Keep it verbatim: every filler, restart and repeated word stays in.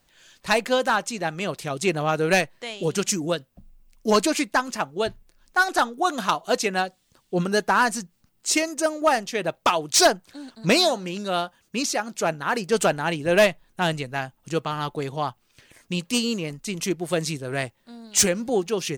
台科大既然没有条件的话，对不对？对，我就去问，我就去当场问，当场问好，而且呢，我们的答案是千真万确的保证，嗯嗯没有名额，你想转哪里就转哪里，对不对？那很简单，我就帮他规划。你第一年进去不分系，对不对？嗯，全部就选